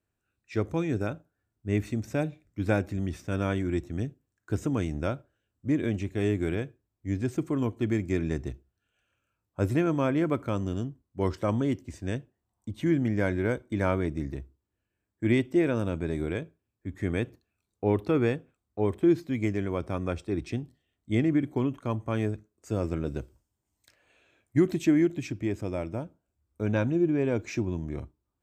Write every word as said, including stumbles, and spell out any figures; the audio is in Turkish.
Japonya'da mevsimsel düzeltilmiş sanayi üretimi Kasım ayında bir önceki aya göre yüzde sıfır virgül bir geriledi. Hazine ve Maliye Bakanlığı'nın borçlanma yetkisine iki yüz milyar lira ilave edildi. Hürriyet'te yer alan habere göre hükümet, orta ve orta üstü gelirli vatandaşlar için yeni bir konut kampanyası hazırladı. Yurt içi ve yurt dışı piyasalarda önemli bir veri akışı bulunmuyor.